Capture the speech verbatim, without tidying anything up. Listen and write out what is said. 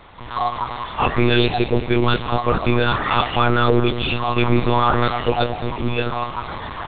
Al final se confirma esta partida a Juan Aurich debido a las pocas oportunidades.